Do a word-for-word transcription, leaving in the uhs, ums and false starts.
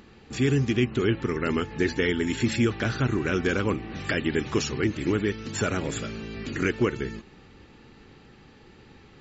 Cierra en directo el programa desde el edificio Caja Rural de Aragón, calle del Coso veintinueve, Zaragoza. Recuerde,